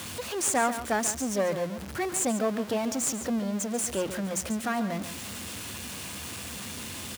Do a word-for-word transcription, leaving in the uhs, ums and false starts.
Himself thus deserted, Prince Zingle began to seek a means of escape from his confinement.